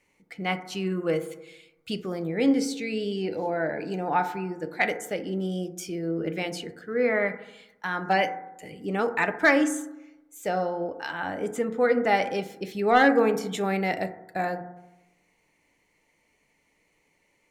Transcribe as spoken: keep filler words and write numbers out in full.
connect you with people in your industry, or, you know, offer you the credits that you need to advance your career, um, but, you know, at a price. So uh, it's important that if, if you are going to join a, a,